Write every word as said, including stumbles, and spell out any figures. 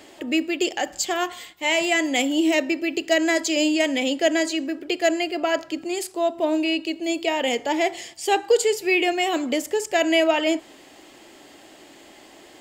BPT अच्छा है या नहीं है, बीपीटी करना चाहिए या नहीं करना चाहिए, बीपीटी करने के बाद कितने स्कोप होंगे, कितने क्या रहता है, सब कुछ इस वीडियो में हम डिस्कस करने वाले हैं।